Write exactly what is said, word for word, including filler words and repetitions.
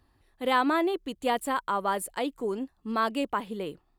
रामाने पित्याचा आवाज ऐकून मागे पाहिले.